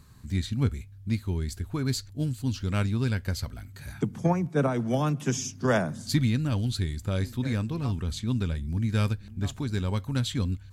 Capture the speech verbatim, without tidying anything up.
diecinueve, dijo este jueves un funcionario de la Casa Blanca. Si bien aún se está estudiando la duración de la inmunidad después de la vacunación,